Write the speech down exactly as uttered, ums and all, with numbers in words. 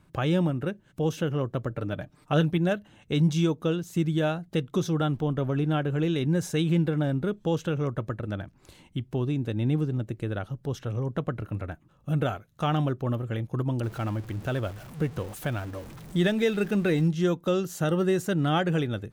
பயம் என்று போஸ்டர்கள் ஒட்டப்பட்டிருந்தன. அதன் பின்னர் என்ஜிஓக்கள் சிரியா, தெற்கு சூடான் போன்ற வெளிநாடுகளில் என்ன செய்கின்றன என்று போஸ்டர்கள் ஒட்டப்பட்டிருந்தன. இப்போது இந்த நினைவு தினத்துக்கு எதிராக போஸ்டர்கள் ஒட்டப்பட்டிருக்கின்றன என்றார் காணாமல் போனவர்களின் குடும்பங்களுக்கான அமைப்பின் தலைவர் பிரிட்டோ பெர்னாண்டோ. இலங்கையில் இருக்கின்ற என்ஜிஓக்கள் சர்வதேச நாடுகளினது.